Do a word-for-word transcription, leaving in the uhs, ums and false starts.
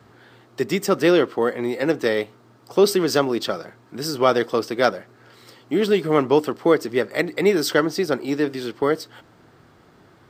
The detailed daily report and the end of day closely resemble each other. This is why they're close together. Usually you can run both reports. If you have any discrepancies on either of these reports,